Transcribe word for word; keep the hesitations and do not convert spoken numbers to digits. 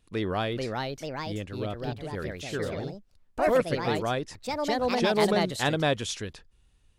Perfectly right. Right. He interrupted very cheerily. Perfectly right. Gentlemen, Gentlemen and, a and a magistrate.